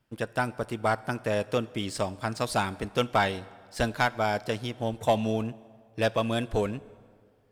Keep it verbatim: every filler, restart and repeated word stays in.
จะตั้งปฏิบัติตั้งแต่ต้นปีสองพันยี่สิบสามเป็นต้นไปซึ่งคาดว่าจะฮีบโฮมข้อมูลและประเมินผล